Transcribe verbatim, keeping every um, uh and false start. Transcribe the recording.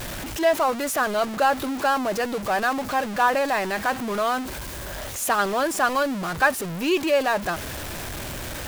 कितले फावटी सांगप गा तुमकां म्हज्या दुकाना मुखार गाडे लायनाकात म्हणोन? सांगोन सांगोन म्हाकाच वीट येयला आतां.